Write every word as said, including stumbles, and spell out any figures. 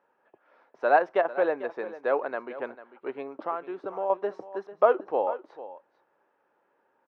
So let's get filling this in still, and then we can we can try and do some more of this this boat port.